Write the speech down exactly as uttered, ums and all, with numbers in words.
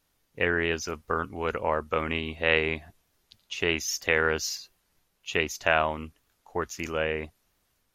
Areas of Burntwood are Boney Hay, Chase Terrace, Chase Town, Courtsey Lea.